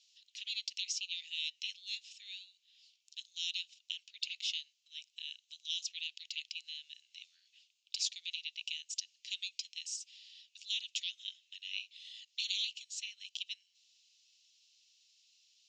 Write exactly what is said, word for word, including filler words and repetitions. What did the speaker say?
coming into their seniorhood, they live through a lot of unprotection, like the, the laws were not protecting them and they were discriminated against, and coming to this with a lot of trauma. And I, and I can say, like, even